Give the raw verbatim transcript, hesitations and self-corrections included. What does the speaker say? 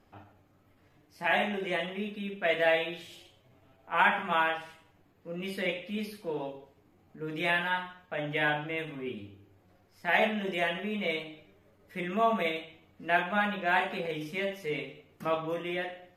साहिर लुधियानवी की पैदाइश आठ मार्च उन्नीस सौ इक्कीस को लुधियाना पंजाब में हुई। साहिर लुधियानवी ने फिल्मों में नगमा निगार की हैसियत से मकबूलियत